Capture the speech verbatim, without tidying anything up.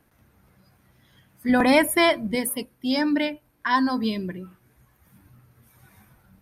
Florece de septiembre a noviembre.